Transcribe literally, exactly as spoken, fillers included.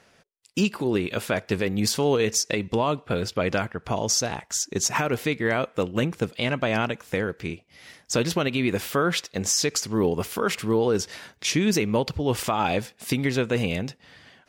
Equally effective and useful, it's a blog post by Doctor Paul Sachs. It's how to figure out the length of antibiotic therapy. So I just want to give you the first and sixth rule. The first rule is choose a multiple of five fingers of the hand,